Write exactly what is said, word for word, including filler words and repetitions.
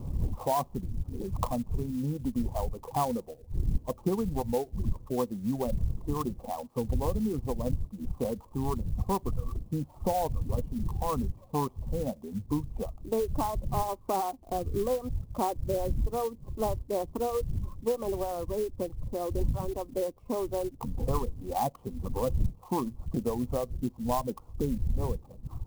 prosecutors country need to be held accountable. Appearing remotely before the U N Security Council, Volodymyr Zelensky said through an interpreter he saw the Russian carnage firsthand in Bucha. They cut off uh, uh, limbs, cut their throats, slashed their throats. Women were raped and killed in front of their children. Comparing the actions of Russian troops to those of Islamic State militants.